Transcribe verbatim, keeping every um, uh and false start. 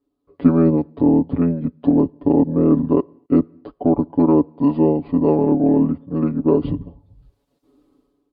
Äkki meenutavad ringid tuletavad meelde, et kord kõrveta saanud südamele pole lihtne ligi pääseda.